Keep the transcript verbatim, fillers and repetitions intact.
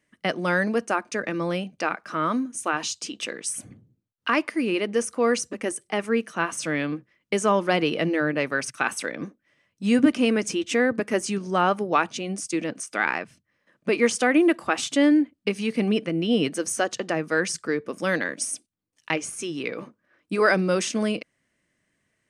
at learnwithdremily.com slash teachers. I created this course because every classroom is already a neurodiverse classroom. You became a teacher because you love watching students thrive, but you're starting to question if you can meet the needs of such a diverse group of learners. I see you. You are emotionally